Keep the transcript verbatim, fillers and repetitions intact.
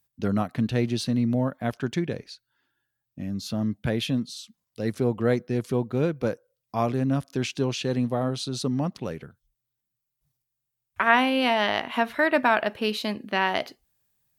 they're not contagious anymore after two days. And some patients, they feel great, they feel good, but oddly enough, they're still shedding viruses a month later. I uh, have heard about a patient that